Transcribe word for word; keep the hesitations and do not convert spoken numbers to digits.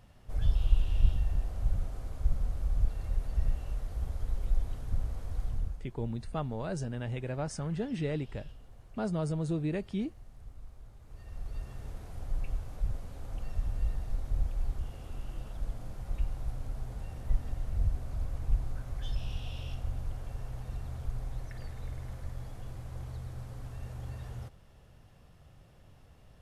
Ficou muito famosa, né, na regravação de Angélica. Mas nós vamos ouvir aqui